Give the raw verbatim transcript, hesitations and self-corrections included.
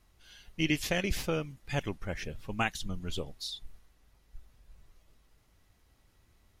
Needed fairly firm pedal pressure for maximum results.